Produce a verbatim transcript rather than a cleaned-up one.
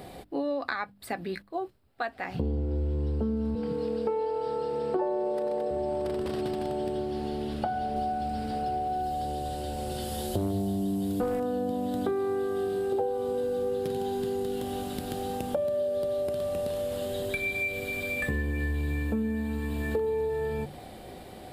वो आप सभी को पता है।